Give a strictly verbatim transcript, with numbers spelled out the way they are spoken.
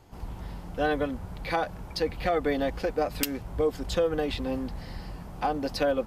Then I'm going to take a carabiner, clip that through both the termination end and the tail of